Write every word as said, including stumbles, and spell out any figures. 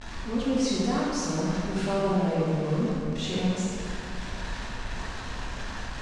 Wat makes you doubt, sir? You follow my room, she asked.